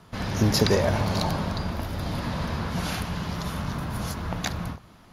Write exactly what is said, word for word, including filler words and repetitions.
into there.